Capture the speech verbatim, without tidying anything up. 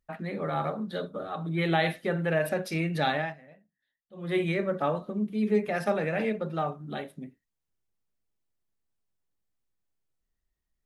नहीं उड़ा रहा हूँ। जब अब ये लाइफ के अंदर ऐसा चेंज आया है, तो मुझे ये बताओ तुम कि फिर कैसा लग रहा है ये बदलाव लाइफ में।